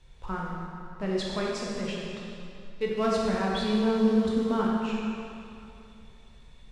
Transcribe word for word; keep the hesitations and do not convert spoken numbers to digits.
Pun. That is quite sufficient. It was perhaps even a little too much.